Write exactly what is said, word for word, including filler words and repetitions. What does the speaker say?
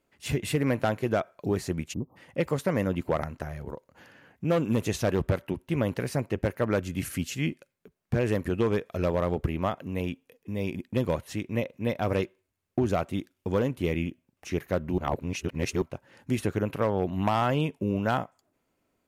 si alimenta anche da U S B C e costa meno di quaranta euro. Non necessario per tutti, ma interessante per cablaggi difficili, per esempio dove lavoravo prima, nei, nei negozi ne, ne avrei usati volentieri circa due, visto che non trovo mai una